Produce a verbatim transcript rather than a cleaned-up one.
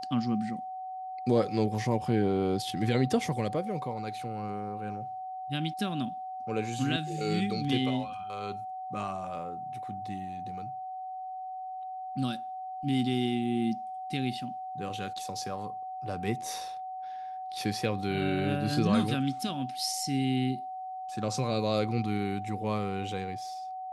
injouable, genre. Ouais, non, franchement, après. Euh, si- Mais Vermintide, je crois qu'on l'a pas vu encore en action euh, réellement. Vermithor, non. On l'a juste On vu l'a euh, vu, dompté mais. par. euh, bah, du coup, des démons. Ouais. Mais il est terrifiant. D'ailleurs, j'ai hâte qu'ils s'en servent. La bête. Qui se servent de, de ce Euh, non, dragon. Vermithor, en plus, c'est. C'est l'ancien dragon de, du roi euh, Jaehaerys.